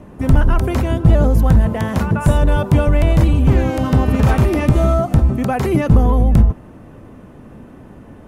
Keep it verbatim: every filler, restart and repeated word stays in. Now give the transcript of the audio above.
My African girls wanna dance. Turn up your radio. I'm on everybody here go, everybody here go.